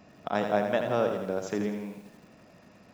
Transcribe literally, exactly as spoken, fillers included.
I I met her in the sailing